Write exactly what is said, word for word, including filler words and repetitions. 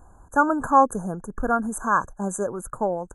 Someone called to him to put on his hat, as it was cold.